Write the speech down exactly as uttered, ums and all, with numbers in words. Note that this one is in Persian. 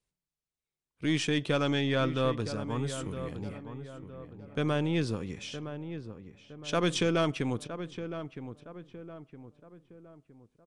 ریشه کلمه یلدا به زبان سوریانی به معنی زایش. شب چهلم که مطرب